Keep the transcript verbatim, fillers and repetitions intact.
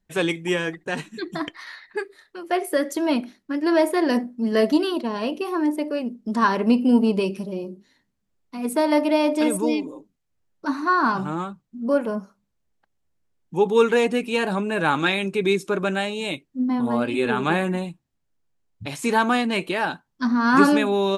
ऐसा लिख दिया लगता है। पर सच में मतलब ऐसा लग लग ही नहीं रहा है कि हम ऐसे कोई धार्मिक मूवी देख रहे हैं। ऐसा लग रहा है अरे वो, जैसे। हाँ। हाँ, बोलो। वो बोल रहे थे कि यार हमने रामायण के बेस पर बनाई है, मैं और वही ये बोल रही रामायण थी। है। ऐसी रामायण है क्या हाँ। जिसमें वो